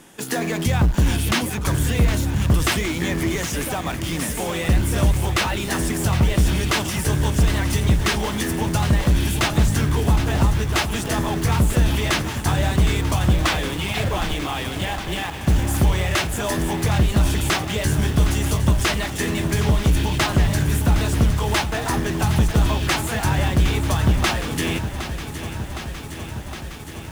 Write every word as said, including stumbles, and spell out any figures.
Tak jak ja, z muzyką żyjesz, to żyj i nie wyjeżdżaj za margines. Swoje ręce od wokali naszych zabierzmy to ci z otoczenia, gdzie nie było nic podane. Wystawiasz tylko łapę, aby abyś dawał kasę, wiem. A ja nie jebani mają, nie jebani mają, nie, nie. Swoje ręce od wokali naszych zabierzmy to ci z otoczenia, gdzie nie było nic podane. Wystawiasz tylko łapę, aby abyś dawał kasę, a ja nie jebani mają, nie.